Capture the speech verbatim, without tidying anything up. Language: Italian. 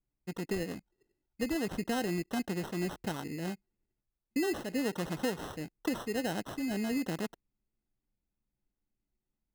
Vedete, vedevo esitare ogni tanto le sue spalle. Non sapevo cosa fosse. Questi ragazzi mi hanno aiutato a